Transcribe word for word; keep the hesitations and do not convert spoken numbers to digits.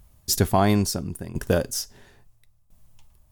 to find something that's